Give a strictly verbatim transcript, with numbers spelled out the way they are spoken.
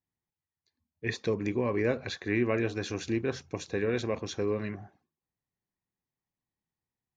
Esto obligó a Vidal a escribir varios de sus libros posteriores bajo seudónimo.